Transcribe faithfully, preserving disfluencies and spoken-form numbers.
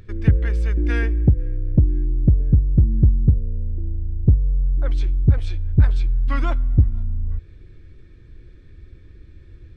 T P C T امشي امشي امشي دودة